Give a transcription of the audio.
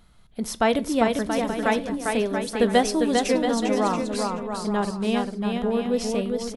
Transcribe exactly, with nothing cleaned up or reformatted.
In spite of the efforts of frightened sailors, the vessel was driven on the rocks, and not a man on board was saved.